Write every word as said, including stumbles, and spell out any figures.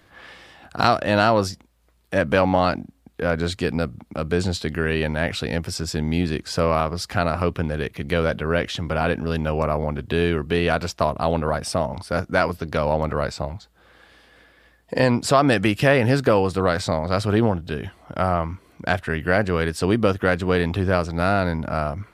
I, and I was at Belmont uh, just getting a, a business degree and actually emphasis in music. So I was kind of hoping that it could go that direction, but I didn't really know what I wanted to do or be. I just thought I wanted to write songs. That, that was the goal. I wanted to write songs. And so I met B K, and his goal was to write songs. That's what he wanted to do um, after he graduated. So we both graduated in two thousand nine, and um,